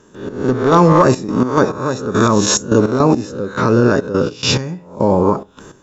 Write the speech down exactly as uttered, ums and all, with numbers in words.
The brown what is what what is the brown? The brown is the colour like the chair or what?